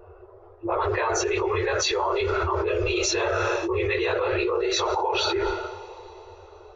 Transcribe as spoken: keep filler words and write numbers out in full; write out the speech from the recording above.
La mancanza di comunicazioni non permise un immediato arrivo dei soccorsi.